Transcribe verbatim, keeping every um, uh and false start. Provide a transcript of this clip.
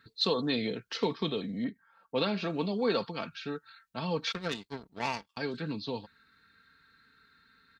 做那个臭臭的鱼，我当时闻到味道不敢吃，然后吃了以后，哇，还有这种做法。